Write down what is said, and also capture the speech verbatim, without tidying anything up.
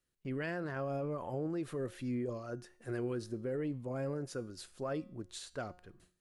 He ran, however, only for a few yards, and it was the very violence of his flight which stopped him.